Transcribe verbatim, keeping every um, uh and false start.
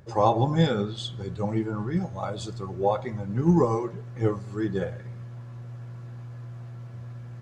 The problem is they don't even realize that they're walking a new road every day.